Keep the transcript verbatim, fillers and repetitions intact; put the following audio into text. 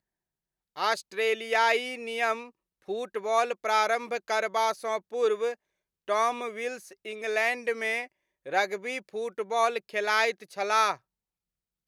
ऑस्ट्रेलियाई नियम फुटबॉल प्रारम्भ करबासँ पूर्व टॉम विल्स इङ्ग्लैण्डमे रग्बी फुटबॉल खेलाइत छलाह।